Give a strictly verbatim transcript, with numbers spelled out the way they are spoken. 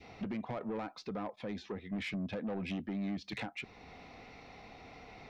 They've been quite relaxed about face recognition technology being used to capture